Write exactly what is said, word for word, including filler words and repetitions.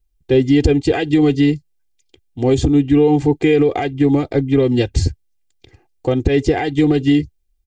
tey jii itam ci àjjuma ji mooy sunu juróom fukkeelu àjjuma ak juróom ñett kon tey ci àjjuma ji